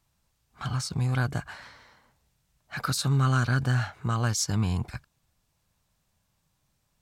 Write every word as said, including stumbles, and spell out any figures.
Mala som ju rada, ako som mala rada malé semienka.